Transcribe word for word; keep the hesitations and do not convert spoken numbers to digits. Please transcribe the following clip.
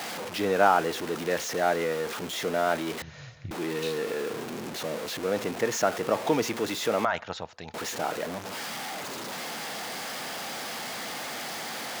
generale sulle diverse aree funzionali, eh, sono sicuramente interessante, però come si posiziona Microsoft in quest'area, no?